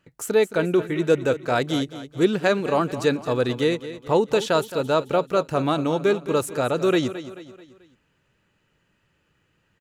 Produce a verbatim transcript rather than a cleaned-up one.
X ray ಕಂಡುಹಿಡಿದದ್ದಕ್ಕಾಗಿ Wilhelm Roentgen ಅವರಿಗೆ ಭೌತಶಾಸ್ತ್ರದ ಪ್ರಪ್ರಥಮ ನೊಬೆಲ್ ಪುರಸ್ಕಾರ ದೊರೆಯಿತು.